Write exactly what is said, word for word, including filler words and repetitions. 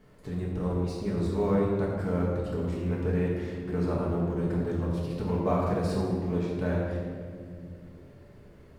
Stejně pro místní rozvoj, tak teď uvidíme tedy, kdo za ANO bude kandidovat v těchto volbách, které jsou důležité